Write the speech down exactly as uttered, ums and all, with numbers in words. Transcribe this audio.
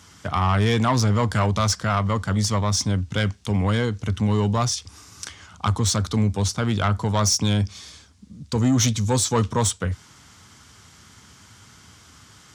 A je naozaj veľká otázka a veľká výzva vlastne pre to moje, pre tú moju oblasť, ako sa k tomu postaviť a ako vlastne to využiť vo svoj prospech.